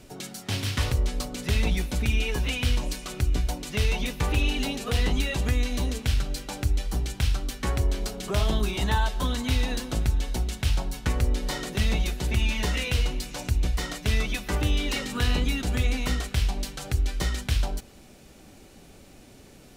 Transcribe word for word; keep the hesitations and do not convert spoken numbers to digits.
Do you feel this? Do you feel it when you breathe? Growing up on you. Do you feel this? Do you feel it when you breathe?